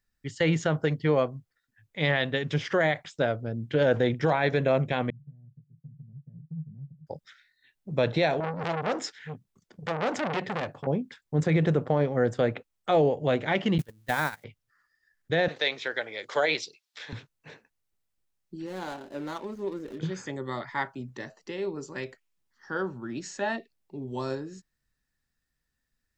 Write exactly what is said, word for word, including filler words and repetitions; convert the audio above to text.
You say something to them, and it distracts them, and uh, they drive into oncoming. But yeah, once once I get to that point, once I get to the point where it's like, oh, like I can even die, then things are going to get crazy. Yeah, and that was what was interesting about Happy Death Day was like her reset was